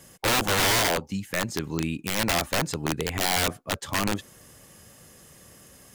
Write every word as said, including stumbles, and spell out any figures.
overall, defensively and offensively, they have a ton of